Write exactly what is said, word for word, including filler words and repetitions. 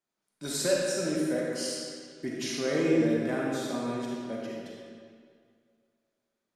The sets and effects betray their downsized budget.